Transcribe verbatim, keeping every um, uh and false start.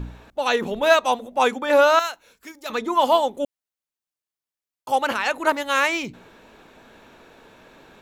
ปล่อยผมเถอะปล่อยปล่อยกูไปเถอะคืออย่ามายุ่งกับห้องของกูของมันหายแล้วกูทำยังไง